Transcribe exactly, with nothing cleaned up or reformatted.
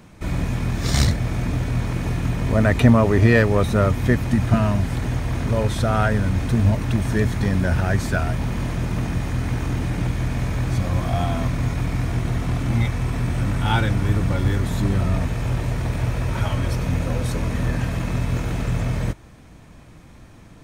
When I came over here, it was a fifty pound low side and two fifty in the high side. So uh, I'm adding little by little, see uh, how this thing goes over here.